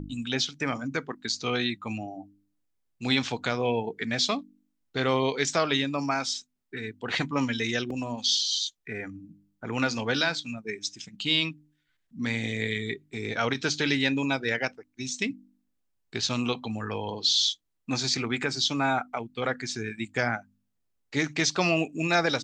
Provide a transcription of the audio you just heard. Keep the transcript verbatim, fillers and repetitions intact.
inglés últimamente porque estoy como muy enfocado en eso, pero he estado leyendo más, eh, por ejemplo, me leí algunos, eh, algunas novelas, una de Stephen King, me, eh, ahorita estoy leyendo una de Agatha Christie, que son lo, como los, no sé si lo ubicas, es una autora que se dedica, que, que es como una de las